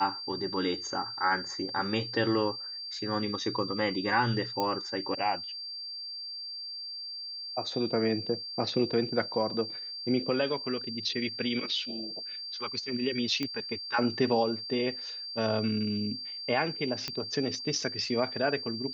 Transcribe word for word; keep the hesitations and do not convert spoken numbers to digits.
o debolezza, anzi, ammetterlo è sinonimo, secondo me, di grande forza e coraggio. Assolutamente, assolutamente d'accordo. E mi collego a quello che dicevi prima su, sulla questione degli amici, perché tante volte ehm, è anche la situazione stessa che si va a creare col gruppo